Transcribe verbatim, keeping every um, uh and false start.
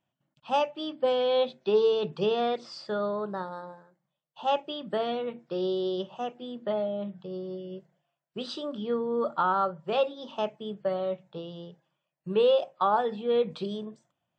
Happy birthday, dear Sona. Happy birthday, happy birthday. Wishing you a very happy birthday. May all your dreams